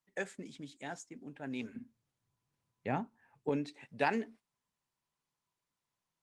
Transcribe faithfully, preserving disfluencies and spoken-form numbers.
öffne ich mich erst dem Unternehmen. Ja, und dann